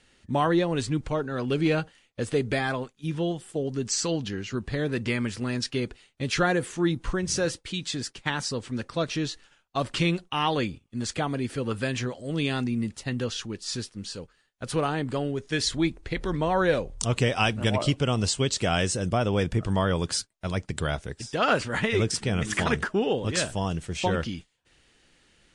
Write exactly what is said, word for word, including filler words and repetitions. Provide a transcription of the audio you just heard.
Mario and his new partner Olivia, as they battle evil folded soldiers, repair the damaged landscape, and try to free Princess Peach's castle from the clutches of King Ali in this comedy-filled adventure only on the Nintendo Switch system. So that's what I am going with this week, Paper Mario. Okay, I'm going to keep it on the Switch, guys. And by the way, the Paper Mario looks, I like the graphics. It does, right? It looks kind of fun. It's kind of cool. It looks yeah. fun for sure. Funky.